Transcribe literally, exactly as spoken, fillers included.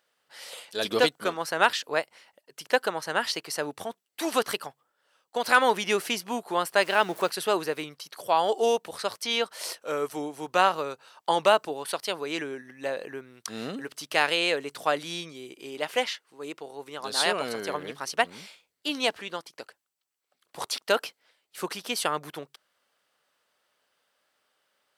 TikTok, L'algorithme. comment ça marche? Ouais, TikTok, comment ça marche? C'est que ça vous prend tout votre écran. Contrairement aux vidéos Facebook ou Instagram ou quoi que ce soit, où vous avez une petite croix en haut pour sortir, euh, vos, vos barres euh, en bas pour sortir, vous voyez le, le, la- le- Mhm. le petit carré, euh, les trois lignes et, et la flèche, vous voyez, pour revenir en Bien arrière, sûr, pour oui, sortir oui, au menu oui. principal. Mhm. Il n'y a plus dans TikTok. Pour TikTok, il faut cliquer sur un bouton